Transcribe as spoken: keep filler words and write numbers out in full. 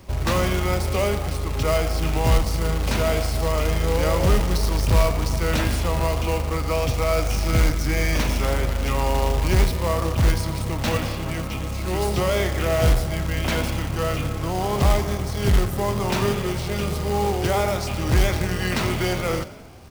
Брони настолько, чтоб дать эмоциям часть свою. Я выпустил слабость, а ведь все могло продолжаться день за днем. Есть пару песен, что больше не включу, что играет с ними несколько минут. Один телефон, но выключен звук. Я расту реже, вижу дежавю.